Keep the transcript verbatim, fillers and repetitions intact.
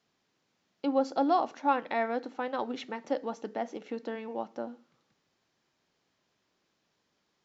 IT was A lot of trial and error to find out which method was the best in filtering water